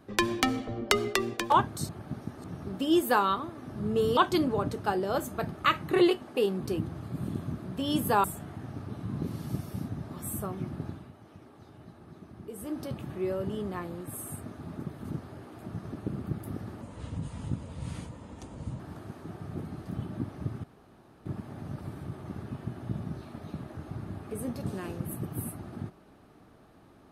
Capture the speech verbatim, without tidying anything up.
What? These are made not in watercolors but acrylic painting. These are awesome. Isn't it really nice? Isn't it nice?